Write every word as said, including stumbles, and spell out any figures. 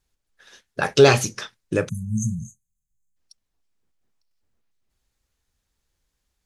La clásica. La-